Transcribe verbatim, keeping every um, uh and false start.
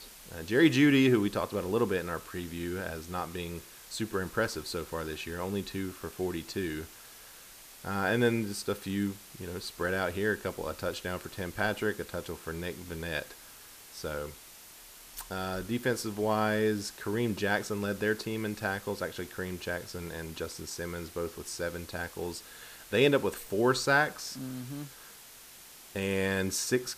Uh, Jerry Jeudy, who we talked about a little bit in our preview as not being super impressive so far this year, only two for forty-two. Uh, and then just a few, you know, spread out here. A couple, a touchdown for Tim Patrick, a touchdown for Nick Vannett. So, uh, defensive-wise, Kareem Jackson led their team in tackles. Actually, Kareem Jackson and Justin Simmons both with seven tackles. They end up with four sacks mm-hmm. and six